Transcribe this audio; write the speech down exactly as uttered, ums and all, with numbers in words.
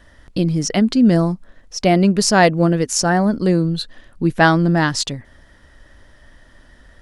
In his empty mill, standing beside one of its silent looms, we found the master.